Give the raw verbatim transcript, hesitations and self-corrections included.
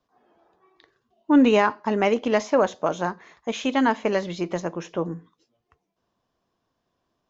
Un dia, el mèdic i la seua esposa eixiren a fer les visites de costum.